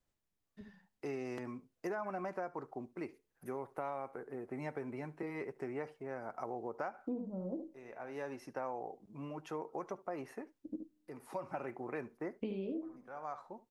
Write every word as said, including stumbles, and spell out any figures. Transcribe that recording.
Eh, Era una meta por cumplir. Yo estaba, eh, tenía pendiente este viaje a, a Bogotá. Ujú. Eh, había visitado muchos otros países en forma recurrente por Sí, mi trabajo